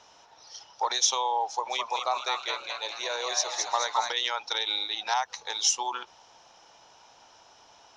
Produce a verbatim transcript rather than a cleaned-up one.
Por eso fue muy importante que en el día de hoy se firmara el convenio entre el I N A C, el S U L